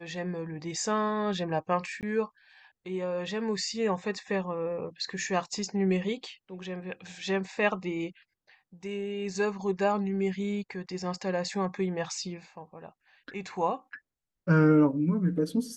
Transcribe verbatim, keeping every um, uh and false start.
J'aime le dessin, j'aime la peinture et euh, j'aime aussi en fait faire euh, parce que je suis artiste numérique, donc j'aime j'aime faire des des œuvres d'art numérique, des installations un peu immersives, enfin voilà. Et toi? Euh, alors moi, mes passions, ce